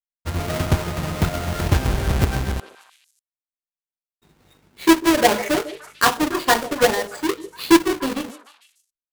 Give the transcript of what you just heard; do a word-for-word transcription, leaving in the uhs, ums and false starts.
সুপ্রিয় দর্শক, আপনাকে স্বাগত জানাচ্ছি শিখো টিভি